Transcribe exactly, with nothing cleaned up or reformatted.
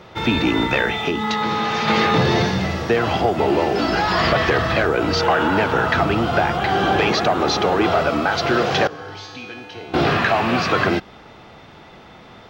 feeding their hate. They're home alone, but their parents are never coming back. Based on the story by the master of terror, Stephen King, comes the... Con